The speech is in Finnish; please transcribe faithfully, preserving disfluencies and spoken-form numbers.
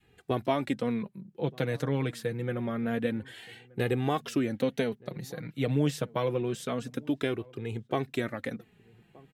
vaan pankit on ottaneet roolikseen nimenomaan näiden, näiden maksujen toteuttamisen ja muissa palveluissa on sitten tukeuduttu niihin pankkien rakentamiseen.